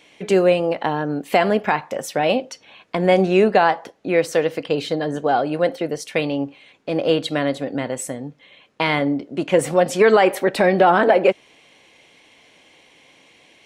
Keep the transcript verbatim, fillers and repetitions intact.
doing um, family practice, right? And then you got your certification as well. You went through this training in age management medicine. And because once your lights were turned on, I guess